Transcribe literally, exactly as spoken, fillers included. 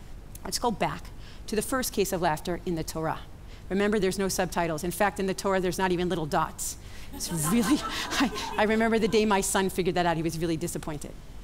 Let's go back to the first case of laughter in the Torah. Remember, there's no subtitles. In fact, in the Torah, there's not even little dots. It's really, I, I remember the day my son figured that out. He was really disappointed.